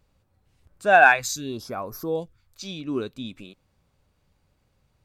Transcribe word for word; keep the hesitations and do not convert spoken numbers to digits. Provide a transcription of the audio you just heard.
再来是小说记录的地平。